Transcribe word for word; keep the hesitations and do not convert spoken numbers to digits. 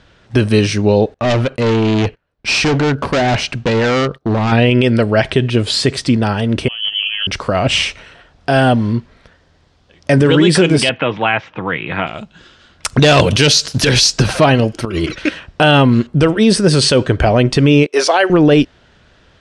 the visual of a sugar-crashed bear lying in the wreckage of sixty-nine Candy Crush. Um, and the really reason couldn't this, get those last three, huh? No, just just the final three. um, the reason this is so compelling to me is I relate